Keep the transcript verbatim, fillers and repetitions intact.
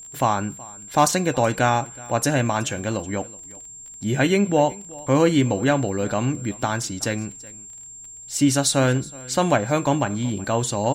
犯發生嘅代價或者係漫長嘅牢獄。而喺英國，佢可以無憂無慮咁閱覽時政。事實上，身為香港民意研究所